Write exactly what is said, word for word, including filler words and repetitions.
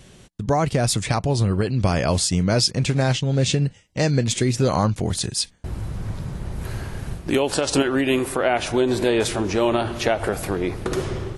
The broadcasts of chapels are written by L C M S International Mission and Ministry to the Armed Forces. The Old Testament reading for Ash Wednesday is from Jonah chapter three.